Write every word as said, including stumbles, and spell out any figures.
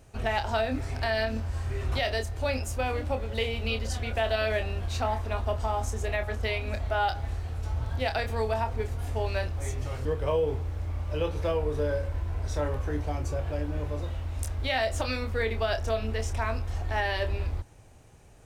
Play at home. Um, yeah, there's points where we probably needed to be better and sharpen up our passes and everything, but yeah, overall we're happy with the performance. Your goal, it looked as though it was a sort of a pre-planned set play move, was it? Yeah, it's something we've really worked on this camp. Um,